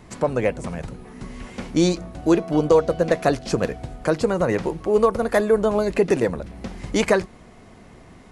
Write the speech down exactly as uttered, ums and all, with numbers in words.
From എന്ന് കേട്ട സമയത്ത് ഈ ഒരു പൂന്തോട്ടത്തിൻ്റെ കൽച്ചുമര് കൽച്ചുമര് എന്നറിയാം. പൂന്തോട്ടത്തിൻ്റെ കല്ലുകൊണ്ട് നമ്മൾ കെട്ടില്ലേ നമ്മൾ. ഈ കൽ